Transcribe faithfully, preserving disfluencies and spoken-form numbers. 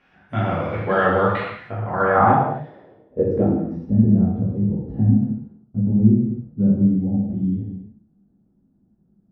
uh, like where I work, uh, R E I, it's gotten extended out till April tenth, I believe, that we won't be